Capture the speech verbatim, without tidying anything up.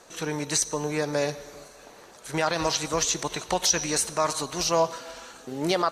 którymi dysponujemy w miarę możliwości, bo tych potrzeb jest bardzo dużo. Nie ma